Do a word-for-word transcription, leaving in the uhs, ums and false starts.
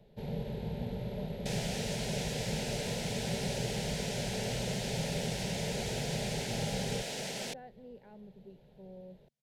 Certainly album of the week for